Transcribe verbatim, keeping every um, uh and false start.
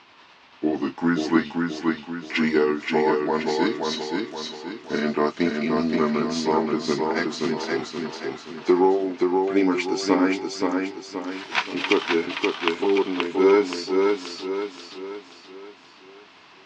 or the Grizzly Grizzly G O five one six, and I think in England it's sold as an accent. They're all they're all pretty much the same. The same. The same. You've got the you've got the forward and reverse.